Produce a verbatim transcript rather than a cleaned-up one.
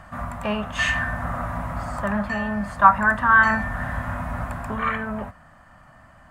H seventeen, stop hammer time, blue,